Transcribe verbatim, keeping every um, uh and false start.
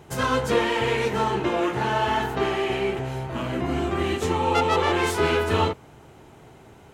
The day the Lord hath made, I will rejoice, lift up